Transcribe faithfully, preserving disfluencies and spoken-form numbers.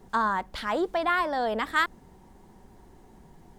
ไถไปได้เลยนะคะ